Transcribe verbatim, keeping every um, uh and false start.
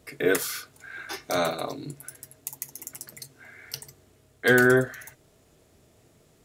if um, error